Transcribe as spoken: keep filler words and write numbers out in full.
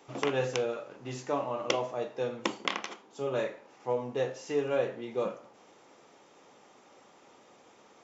so there's a discount on a lot of items. So like from that sale right, we got